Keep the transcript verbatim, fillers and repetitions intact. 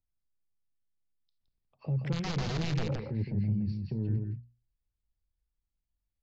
呃，专业的医者是什么意思？就是